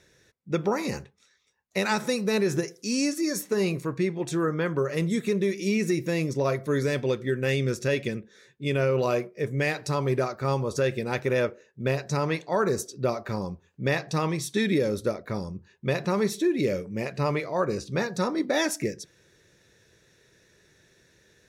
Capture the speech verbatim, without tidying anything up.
the brand. And I think that is the easiest thing for people to remember. And you can do easy things like, for example, if your name is taken, you know, like if matt tommy dot com was taken, I could have matt tommy artist dot com, matt tommy studios dot com, Matt Tommy Studio, Matt Tommy Artist, Matt Tommy Baskets.